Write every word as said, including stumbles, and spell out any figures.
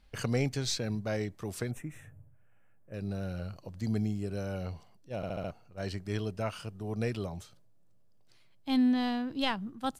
gemeentes en bij provincies. En uh, op die manier uh, ja, reis ik de hele dag door Nederland. En uh, ja, wat,